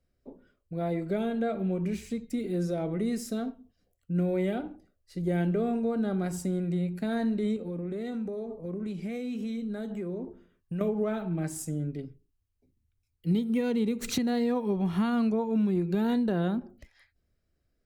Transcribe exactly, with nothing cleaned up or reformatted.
bwa Uganda omu disitulikiti eza Buliisa, Nooya, Kiryandongo na Masindi kandi orurembo oruri haihi naryo n'orwa Masindi. Niryo ririkukirayo obuhango omu Uganda.